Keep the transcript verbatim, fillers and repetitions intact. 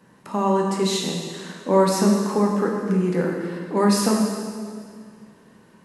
politician or some corporate leader or some